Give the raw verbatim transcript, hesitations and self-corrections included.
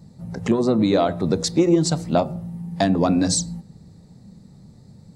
the closer we are to the experience of love and oneness